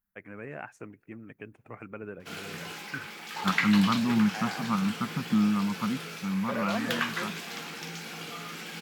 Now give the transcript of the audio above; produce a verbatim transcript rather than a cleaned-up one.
أجنبية أحسن بكتير من إنك أنت تروح البلد الأجنبية أصلًا. عشان برضه مش هتصرف مش هتصرف المصاريف من برّه يعني